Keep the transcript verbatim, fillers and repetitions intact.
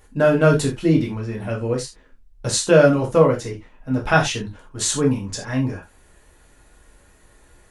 No note of pleading was in her voice. A stern authority, and the passion was swinging to anger.